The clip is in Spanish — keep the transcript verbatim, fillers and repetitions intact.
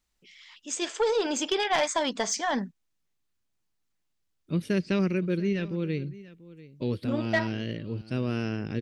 Y se fue y ni siquiera era de esa habitación. O sea, estaba re perdida, pobre. O estaba, Nunca, o estaba